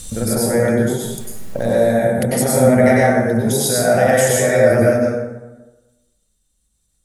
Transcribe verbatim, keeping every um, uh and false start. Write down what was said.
مدرسة صغيرة دروس. آه مثلا لما ارجع من الدروس اريح شوية اتغدى